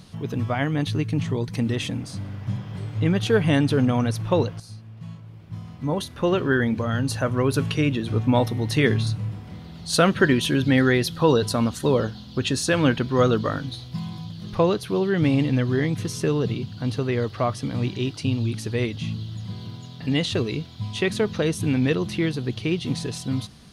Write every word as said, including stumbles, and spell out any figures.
with environmentally controlled conditions. Immature hens are known as pullets. Most pullet rearing barns have rows of cages with multiple tiers. Some producers may raise pullets on the floor, which is similar to broiler barns. Pullets will remain in the rearing facility until they are approximately eighteen weeks of age. Initially, chicks are placed in the middle tiers of the caging systems